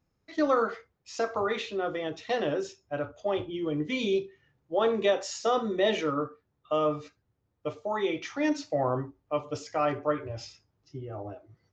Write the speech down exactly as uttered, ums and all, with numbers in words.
particular separation of antennas at a point U and V, one gets some measure of the Fourier transform of the sky brightness T L M.